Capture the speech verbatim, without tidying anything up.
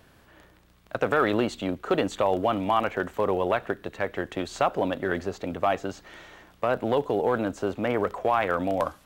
At the very least, you could install one monitored photoelectric detector to supplement your existing devices, but local ordinances may require more.